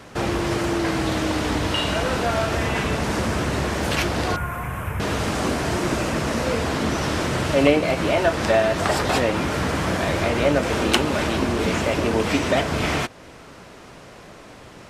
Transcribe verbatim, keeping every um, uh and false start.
And then at the end of the session, right, at the end of the day, what they do is that they will feedback